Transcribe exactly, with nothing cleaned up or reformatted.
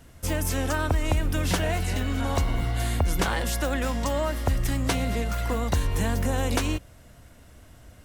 Сердце раны и в душе темно. Знаю, что любовь это нелегко. Догори.